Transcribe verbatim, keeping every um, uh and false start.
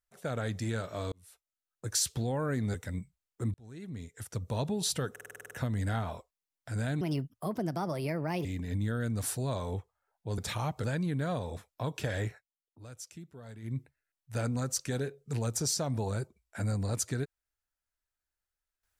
that idea of exploring the, and, and believe me, if the bubbles start coming out, and then when you open the bubble, you're right. And you're in the flow, well, the top, and then you know, okay, let's keep writing. Then let's get it, let's assemble it, and then let's get it.